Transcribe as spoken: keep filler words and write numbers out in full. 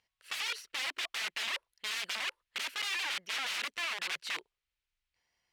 Force పిలుపు ఆటలు, Lego, రిఫరీల మధ్య మారుతూ ఉండవచ్చు.